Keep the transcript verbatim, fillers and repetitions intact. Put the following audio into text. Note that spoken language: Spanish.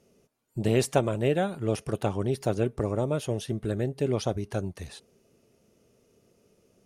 De esta manera, los protagonistas del programa son simplemente los habitantes.